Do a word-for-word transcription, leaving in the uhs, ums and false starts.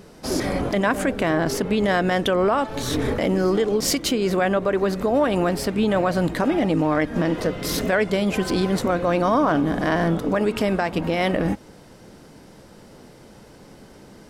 In Africa, Sabina meant a lot in little cities where nobody was going. When Sabina wasn't coming anymore, it meant that very dangerous events were going on. And when we came back again,